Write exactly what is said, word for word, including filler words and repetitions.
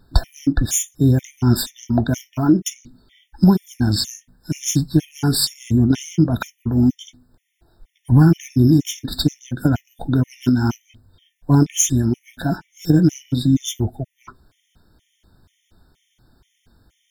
mugamba nti mwenaze zijjansi eyo namba kalungi kubanga nina ekintu kyeyagala okugabana naawe wampisye mweka era namuziyiza okugwa